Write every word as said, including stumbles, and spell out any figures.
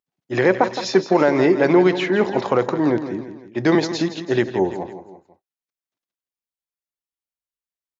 Il répartissait pour l'année la nourriture entre la communauté, les domestiques et les pauvres.